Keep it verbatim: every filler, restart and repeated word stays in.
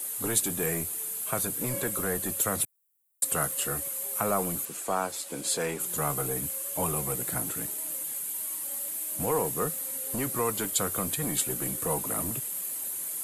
Greece today has an integrated transport structure allowing for fast and safe traveling all over the country. Moreover, new projects are continuously being programmed